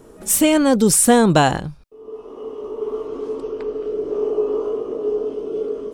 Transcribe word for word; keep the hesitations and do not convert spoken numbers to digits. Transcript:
Cena do samba.